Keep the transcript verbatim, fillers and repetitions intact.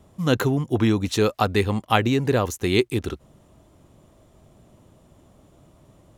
നഖവും ഉപയോഗിച്ച് അദ്ദേഹം അടിയന്തരാവസ്ഥയെ എതിർത്തു.